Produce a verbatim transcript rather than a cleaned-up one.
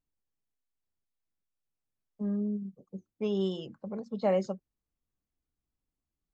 Mm, sí, para escuchar eso.